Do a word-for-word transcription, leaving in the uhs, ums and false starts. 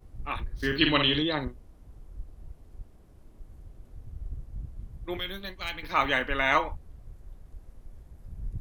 อ่ะซื้อพิมพ์วันนี้หรือยังรู้ไหมเรื่องนั้นกลายเป็นข่าวใหญ่ไปแล้ว